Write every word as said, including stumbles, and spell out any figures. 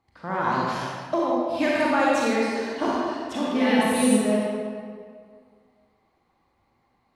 Cry. Oh, here come my tears. Don't get yes. me with it.